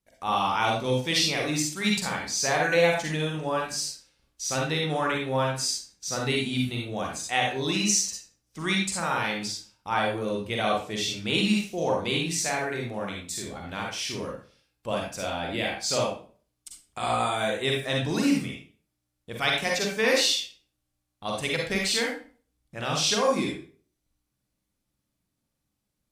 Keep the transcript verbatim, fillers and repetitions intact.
Uh, I'll go fishing at least three times. Saturday afternoon once, Sunday morning once, Sunday evening once. At least three times I will get out fishing. Maybe four, maybe Saturday morning too. I'm not sure. But uh, yeah, so, uh, if and believe me, if I catch a fish, I'll take a picture and I'll show you.